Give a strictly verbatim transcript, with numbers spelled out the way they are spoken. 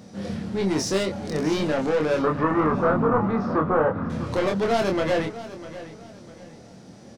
Quindi se Rina vuole alleggerire Sandro Bis può collaborare magari